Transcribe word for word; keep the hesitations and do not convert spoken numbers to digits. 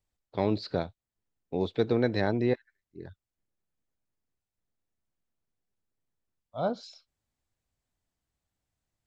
Accounts का, वो उस पे तुमने ध्यान दिया दिया? बस।